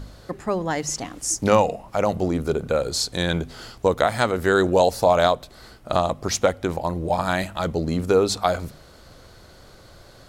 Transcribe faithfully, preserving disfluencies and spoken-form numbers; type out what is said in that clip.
a pro-life stance? No, I don't believe that it does. And look, I have a very well thought out uh, perspective on why I believe those. I have